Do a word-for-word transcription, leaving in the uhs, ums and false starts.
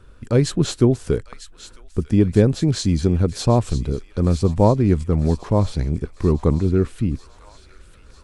The ice was still thick, but the advancing season had softened it, and as a body of them were crossing, it broke under their feet.